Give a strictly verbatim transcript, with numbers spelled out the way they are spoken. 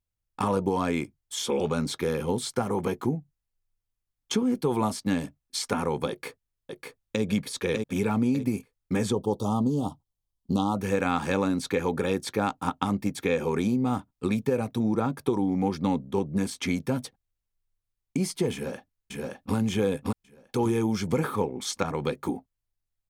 Alebo aj slovenského staroveku? Čo je to vlastne starovek? Egyptské pyramídy, Mezopotámia, nádhera helénskeho Grécka a antického Ríma, literatúra, ktorú možno dodnes čítať? Isteže, že, lenže to je už vrchol staroveku.